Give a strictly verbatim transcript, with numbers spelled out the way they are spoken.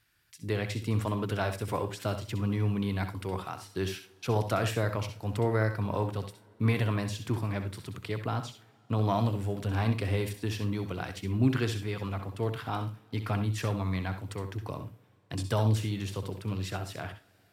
het directieteam van een bedrijf ervoor open staat dat je op een nieuwe manier naar kantoor gaat. Dus zowel thuiswerken als op kantoor werken, maar ook dat meerdere mensen toegang hebben tot de parkeerplaats. En onder andere bijvoorbeeld een Heineken heeft dus een nieuw beleid. Je moet reserveren om naar kantoor te gaan. Je kan niet zomaar meer naar kantoor toe komen. En dan zie je dus dat de optimalisatie eigenlijk